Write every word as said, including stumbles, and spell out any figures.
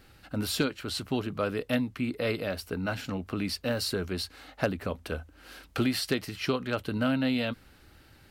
and the search was supported by the N P A S, the National Police Air Service helicopter. Police stated shortly after nine a m